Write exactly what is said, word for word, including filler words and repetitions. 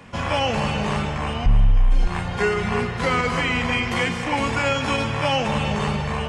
Eu nunca vi ninguém fudendo com